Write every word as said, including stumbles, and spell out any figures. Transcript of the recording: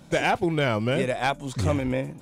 The apple now, man. Yeah, the apple's coming, yeah. man.